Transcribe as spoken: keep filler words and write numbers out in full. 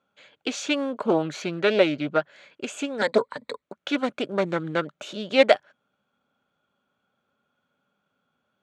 ꯏꯁꯤꯡ ꯈꯣꯡꯁꯤꯡꯗ ꯂꯩꯔꯤꯕ ꯏꯁꯤꯡ ꯑꯗꯨ ꯑꯗꯨꯛꯀꯤ ꯃꯇꯤꯛ ꯃꯅꯝ ꯅꯝꯊꯤꯒꯦꯗ꯫